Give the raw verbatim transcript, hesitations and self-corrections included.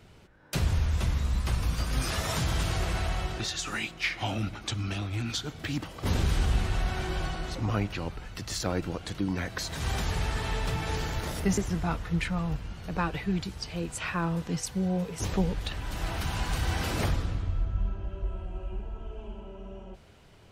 This is Reach, home to millions of people. It's my job to decide what to do next. This is about control, about who dictates how this war is fought.